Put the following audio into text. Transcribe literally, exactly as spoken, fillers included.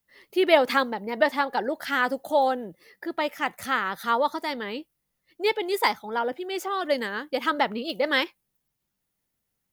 ที่เบลทำแบบเนี้ยเบลทำกับลูกค้าทุกคนคือไปขัดขาเขาว่าเข้าใจไหมเนี่ยเป็นนิสัยของเราแล้วพี่ไม่ชอบเลยนะอย่าทำแบบนี้อีกได้ไหม